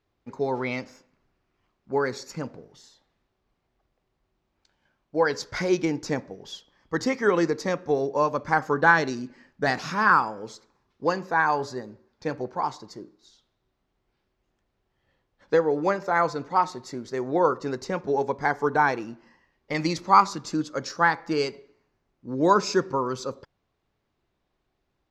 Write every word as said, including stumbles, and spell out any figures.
Corinth were its temples, were its pagan temples, particularly the temple of Aphrodite that housed one thousand temple prostitutes. There were one thousand prostitutes that worked in the temple of Aphrodite, and these prostitutes attracted worshipers of